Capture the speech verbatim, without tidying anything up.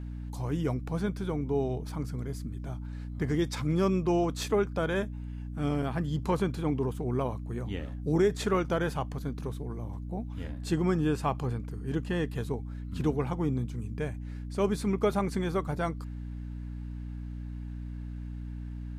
거의 영 퍼센트 정도 상승을 했습니다. 근데 그게 작년도 칠월 달에 한 이 퍼센트 정도로서 올라왔고요. 예. 올해 칠월 달에 사 퍼센트로서 올라왔고 예. 지금은 이제 사 퍼센트 이렇게 계속 기록을 하고 있는 중인데 서비스 물가 상승에서 가장